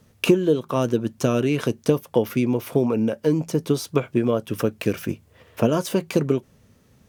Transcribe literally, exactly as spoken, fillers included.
كل القادة بالتاريخ اتفقوا في مفهوم أن أنت تصبح بما تفكر فيه، فلا تفكر